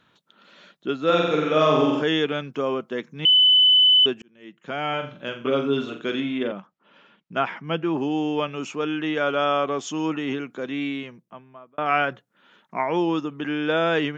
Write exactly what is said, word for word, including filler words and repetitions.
Jazakallahu khairan to our technician, Junaid Khan, and brother Zakaria. Nahmaduhu wa nusalli ala rasulihil kareem. Amma ba'd. A'udhu billahi